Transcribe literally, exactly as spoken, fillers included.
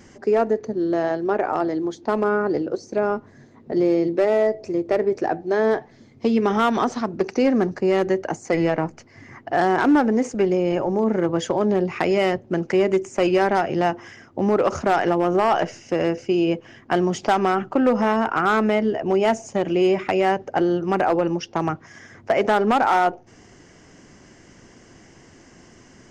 قيادة المرأة للمجتمع، للأسرة، للبيت، لتربية الأبناء هي مهام أصعب بكتير من قيادة السيارات. أما بالنسبة لأمور وشؤون الحياة من قيادة السيارة إلى أمور أخرى، إلى وظائف في المجتمع، كلها عامل ميسر لحياة المرأة والمجتمع. فإذا المرأة